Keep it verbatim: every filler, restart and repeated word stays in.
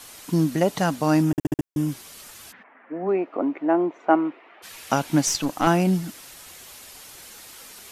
Blätterbäumen. Ruhig und langsam atmest du ein